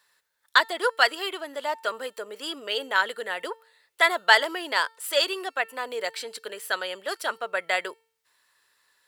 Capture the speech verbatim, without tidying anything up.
అతడు పదిహేడు వందల తొంభై తొమ్మిది మే నాలుగు నాడు తన బలమైన సేరింగపట్నాన్ని రక్షించుకునే సమయంలో చంపబడ్డాడు.